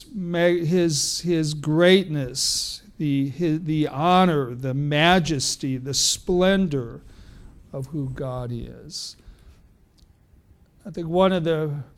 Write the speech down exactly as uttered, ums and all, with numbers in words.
his, his greatness, the, his, the honor, the majesty, the splendor of who God is. I think one of the